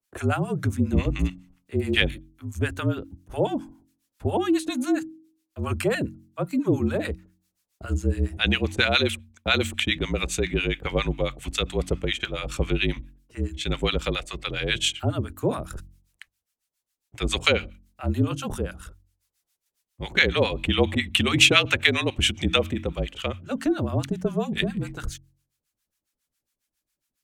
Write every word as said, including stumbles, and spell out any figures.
קלאר גבינות, ואתה אומר, פה? פה יש את זה? אבל כן, פאקינג מעולה. אז... אני רוצה, א', א', כשיגמר הסגר, קבענו בקבוצת וואטסאפ של החברים, שנבוא אליך לעשות על האש. אנא, בכוח. אתה זוכר? אני לא שוכח. אוקיי, לא, כי לא, כי, כי לא אישרת, כן או לא, פשוט נידבתי את הבית שלך. לא, כן, אמרתי תבוא, כן, בטח.